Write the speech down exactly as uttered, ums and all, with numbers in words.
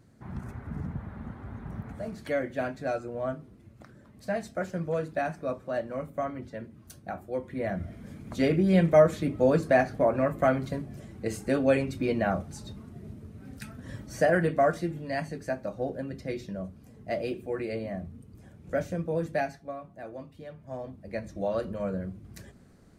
Thanks, Garrett John, two thousand one. Tonight's freshman boys basketball play at North Farmington at four p m J V and varsity boys basketball at North Farmington is still waiting to be announced. Saturday varsity gymnastics at the Holt Invitational at eight forty a m Freshman boys basketball at one p m home against Wall Lake Northern.